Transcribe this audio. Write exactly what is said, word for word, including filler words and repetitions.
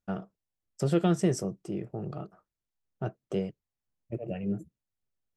あ、図書館戦争っていう本があって、見たことあります。